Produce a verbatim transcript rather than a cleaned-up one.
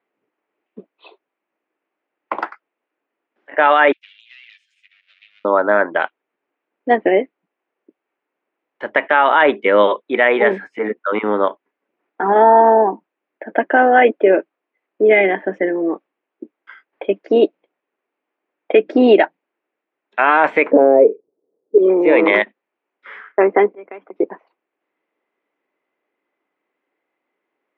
かわいいのはなんだ？なんそれ？戦う相手をイライラさせる飲み物。うん、ああ、戦う相手をイライラさせるもの。テキ、テキーラ。ああ、正解。強いね。久々に正解した気がする。